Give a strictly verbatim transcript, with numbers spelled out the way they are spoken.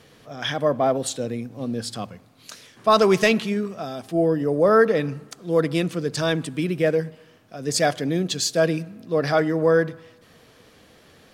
uh, have our Bible study on this topic. Father, we thank you uh, for your word, and Lord, again, for the time to be together uh, this afternoon to study, Lord, how your word